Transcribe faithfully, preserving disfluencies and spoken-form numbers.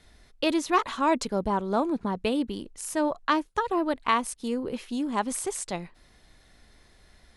It is rat hard to go about alone with my baby, so I thought I would ask you if you have a sister.